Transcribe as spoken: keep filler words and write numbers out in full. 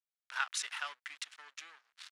Perhaps it held beautiful jewels.